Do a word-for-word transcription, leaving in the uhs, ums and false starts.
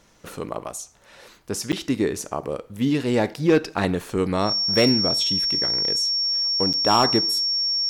Firma was. Das Wichtige ist aber, wie reagiert eine Firma, wenn was schiefgegangen ist? Und da gibt es